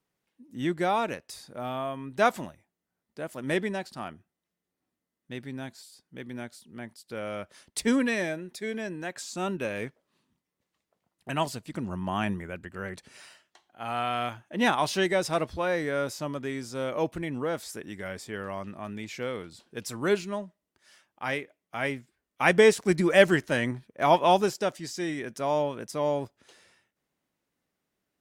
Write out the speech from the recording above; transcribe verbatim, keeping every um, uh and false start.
You got it. Um, definitely. Definitely. Maybe next time. Maybe next, maybe next, next, uh, tune in, tune in next Sunday. And also, if you can remind me, that'd be great. Uh, and yeah, I'll show you guys how to play uh, some of these uh, opening riffs that you guys hear on, on these shows. It's original. I, I, I basically do everything. All, all this stuff you see, it's all, it's all...